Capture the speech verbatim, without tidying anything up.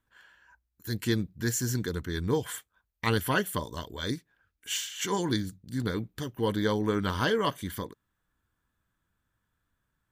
thinking this isn't going to be enough. And if I felt that way, surely, you know, Pep Guardiola in a hierarchy felt